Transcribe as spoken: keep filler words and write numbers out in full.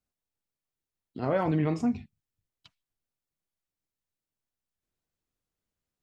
Ah ouais, en deux mille vingt-cinq?